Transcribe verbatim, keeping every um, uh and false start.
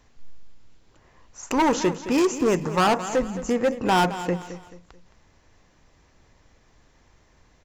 слушать песни двадцать девятнадцать